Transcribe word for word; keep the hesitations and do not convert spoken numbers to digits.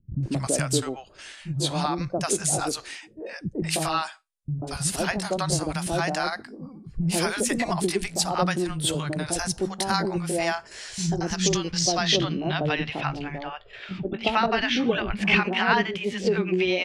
ich mach's Herzhöhe hoch, zu haben. Das ist also, ich war, war das Freitag, Donnerstag oder Freitag, ich fahre jetzt ja immer auf dem Weg zur Arbeit hin und zurück. Ne? Das heißt pro Tag ungefähr anderthalb Stunden bis zwei Stunden, ne? Weil ja die Fahrt so lange dauert. Und ich war bei der Schule und es kam gerade dieses irgendwie,